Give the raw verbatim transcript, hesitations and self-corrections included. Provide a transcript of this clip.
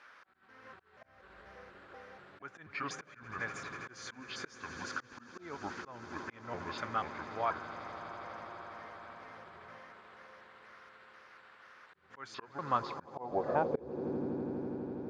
Within just a few minutes, the sewage system was completely overflown with the enormous amount of water. For several months before what happened,